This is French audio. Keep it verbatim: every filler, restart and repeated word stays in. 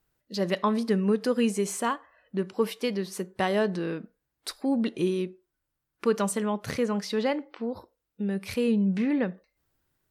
J'avais envie de m'autoriser ça, de profiter de cette période euh, trouble et potentiellement très anxiogène pour me créer une bulle